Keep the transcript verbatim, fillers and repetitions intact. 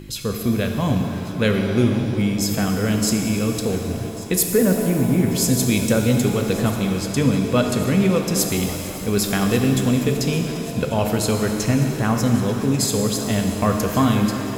As for food at home, Larry Liu, We's founder and C E O, told me, "It's been a few years since we dug into what the company was doing, but to bring you up to speed, it was founded in twenty fifteen and offers over ten thousand locally sourced and hard-to-find